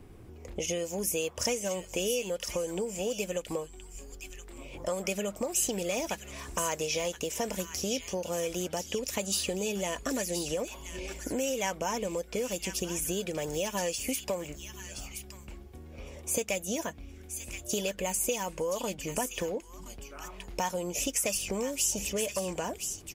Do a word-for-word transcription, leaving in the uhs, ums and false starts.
Je vous ai présenté notre nouveau développement. Un développement similaire a déjà été fabriqué pour les bateaux traditionnels amazoniens, mais là-bas le moteur est utilisé de manière suspendue. C'est-à-dire qu'il est placé à bord du bateau par une fixation située en bas